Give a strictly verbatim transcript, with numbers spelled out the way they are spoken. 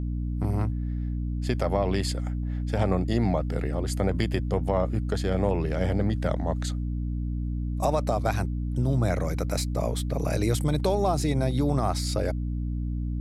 Mm-hmm. Sitä vaan lisää. Sehän on immateriaalista. Ne bitit on vaan ykkösiä ja nollia. Eihän ne mitään maksa. Avataan vähän numeroita tästä taustalla. Eli jos me nyt ollaan siinä junassa ja